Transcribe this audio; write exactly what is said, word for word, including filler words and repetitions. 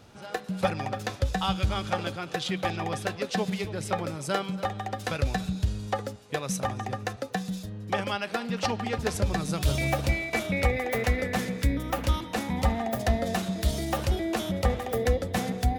فرمون ئاغاکان خەونەکان تەشریف بێنەوە سەر یەک چۆپی یەک دەستە بۆ نەزەم فرمون یاڵە سامانزیە مێهمانەکان یەک چۆپی یەک دەستە بۆ نەزەم فرمون